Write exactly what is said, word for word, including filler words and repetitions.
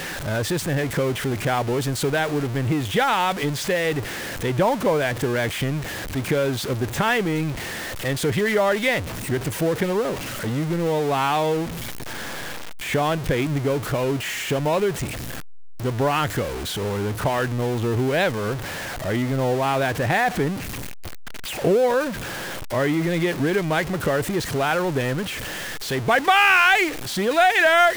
uh, assistant head coach for the Cowboys, and so that would have been his job. Instead, they don't go that direction because of the timing, and so here you are again. You're at the fork in the road. Are you going to allow Sean Payton to go coach some other team, the Broncos or the Cardinals or whoever? Are you going to allow that to happen? Or are you going to get rid of Mike McCarthy as collateral damage? Say bye-bye, see you later,